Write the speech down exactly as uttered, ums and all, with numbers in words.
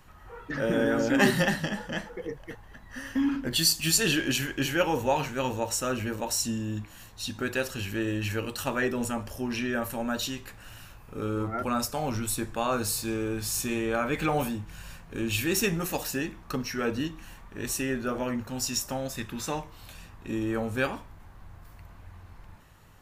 Euh... tu, tu sais, je, je, je vais revoir, je vais revoir ça, je vais voir si, si peut-être je vais, je vais retravailler dans un projet informatique. Euh, Ouais. pour l'instant, je sais pas, c'est c'est avec l'envie. Euh, Je vais essayer de me forcer, comme tu as dit, essayer d'avoir une consistance et tout ça, et on verra.